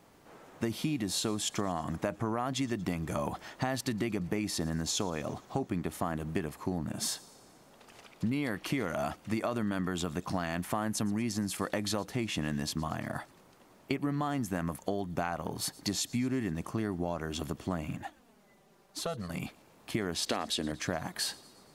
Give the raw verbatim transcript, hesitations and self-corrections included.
The heat is so strong that Paraji the dingo has to dig a basin in the soil, hoping to find a bit of coolness. Near Kira, the other members of the clan find some reasons for exultation in this mire. It reminds them of old battles disputed in the clear waters of the plain. Suddenly, Kira stops in her tracks.